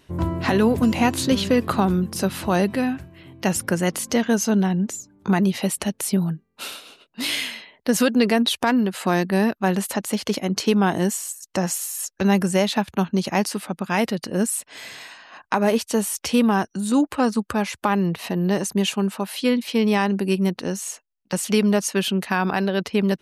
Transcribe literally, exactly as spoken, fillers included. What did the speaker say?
Hallo und herzlich willkommen zur Folge Das Gesetz der Resonanz, Manifestation. Das wird eine ganz spannende Folge, weil es tatsächlich ein Thema ist, das in der Gesellschaft noch nicht allzu verbreitet ist. Aber ich das Thema super, super spannend finde, es mir schon vor vielen, vielen Jahren begegnet ist, das Leben dazwischen kam, andere Themen